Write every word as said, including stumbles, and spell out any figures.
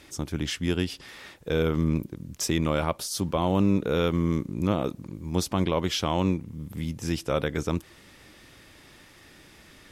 Es ist natürlich schwierig, ähm, zehn neue Hubs zu bauen. Ähm, ne, muss man, glaube ich, schauen, wie sich da der Gesamt